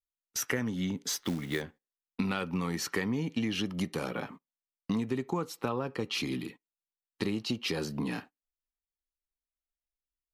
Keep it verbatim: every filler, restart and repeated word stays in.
Скамьи, стулья. На одной из скамей лежит гитара. Недалеко от стола качели. Третий час дня.